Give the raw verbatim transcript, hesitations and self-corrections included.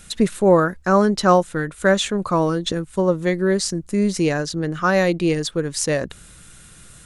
Before, Ellen Telford, fresh from college and full of vigorous enthusiasm and high ideas, would have said,